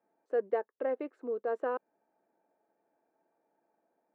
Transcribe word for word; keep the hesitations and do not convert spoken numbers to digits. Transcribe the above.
सद्याक traffic smooth आसा?